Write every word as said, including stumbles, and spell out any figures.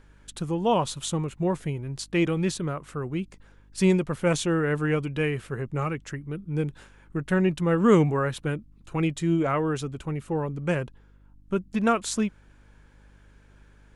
to the loss of so much morphine and stayed on this amount for a week, seeing the professor every other day for hypnotic treatment, and then returning to my room where I spent twenty-two hours of the twenty-four on the bed, but did not sleep.